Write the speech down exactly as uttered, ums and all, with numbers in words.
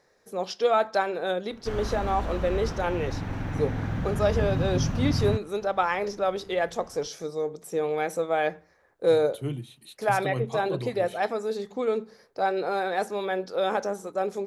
noch stört, dann, äh, liebt die mich ja noch und wenn nicht, dann nicht. So. Und solche, äh, Spielchen sind aber eigentlich, glaube ich, eher toxisch für so Beziehungen, weißt du, weil, äh, Natürlich, ich klar teste merke meinen ich dann, Partner okay, doch der ist nicht. eifersüchtig, cool und dann, äh, im ersten Moment, äh, hat das dann funktioniert.